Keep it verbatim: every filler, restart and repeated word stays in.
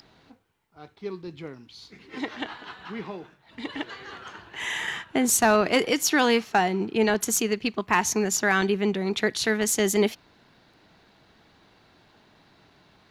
uh, kill the germs. We hope. And so it, it's really fun, you know, to see the people passing this around even during church services. And if